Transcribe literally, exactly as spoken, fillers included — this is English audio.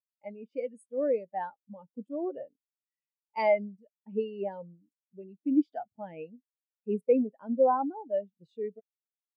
and he shared a story about Michael Jordan. And he, um, when he finished up playing, he's been with Under Armour, the, the shoe brand,